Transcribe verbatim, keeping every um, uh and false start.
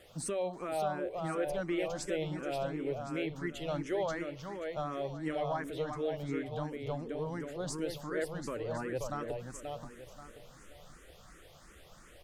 So, uh, so uh, you know, it's going to be interesting, interesting uh, with uh, me preaching on joy. On joy. Um, you know, my wife has already told me, don't, don't, don't ruin Christmas for everybody. Like, that's not the, that's not the,